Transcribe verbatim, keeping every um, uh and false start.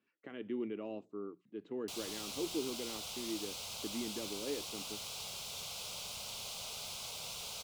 kind of doing it all for the Taurus right now. And hopefully he'll get an opportunity to, to be in double A at some point.